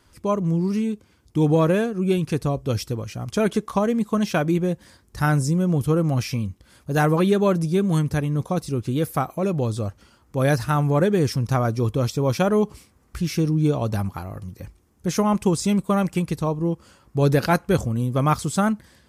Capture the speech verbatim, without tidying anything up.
یک بار مروری دوباره روی این کتاب داشته باشم، چرا که کاری میکنه شبیه به تنظیم موتور ماشین و در واقع یه بار دیگه مهمترین نکاتی رو که یه فعال بازار باید همواره بهشون توجه داشته باشه رو پیش روی آدم قرار میده. به شما هم توصیه میکنم که این کتاب رو با دقت بخونید و مخصوصاً